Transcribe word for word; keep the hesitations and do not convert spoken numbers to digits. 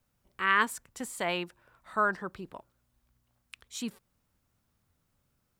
ask to save her and her people. She